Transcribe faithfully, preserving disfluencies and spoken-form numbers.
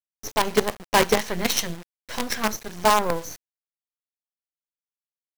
by, de by definition, contrasted vowels.